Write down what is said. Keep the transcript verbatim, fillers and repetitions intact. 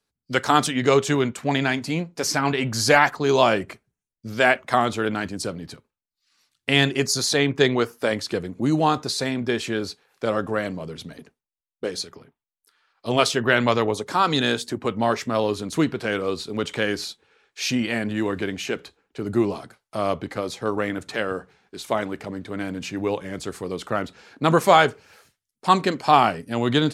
the concert you go to in twenty nineteen to sound exactly like that concert in nineteen seventy-two. And it's the same thing with Thanksgiving. We want the same dishes that our grandmothers made, basically. Unless your grandmother was a communist who put marshmallows in sweet potatoes, in which case she and you are getting shipped to the gulag uh, because her reign of terror is finally coming to an end and she will answer for those crimes. Number five, pumpkin pie. And we're getting